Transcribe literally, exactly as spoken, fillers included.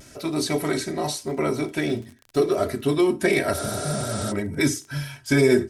Tudo assim, eu falei assim, nossa, no Brasil tem... Tudo, aqui tudo tem... Mas você